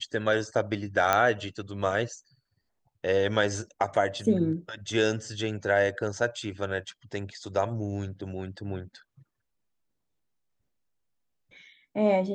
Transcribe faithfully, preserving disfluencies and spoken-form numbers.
de ter mais estabilidade e tudo mais. É, mas a parte Sim. de antes de entrar é cansativa, né? Tipo, tem que estudar muito, muito, muito. É, a